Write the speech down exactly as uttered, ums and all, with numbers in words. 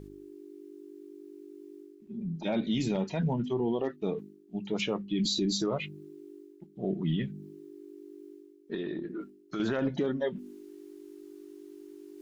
Dell iyi zaten. Monitör olarak da UltraSharp diye bir serisi var. O iyi. Ee, özelliklerine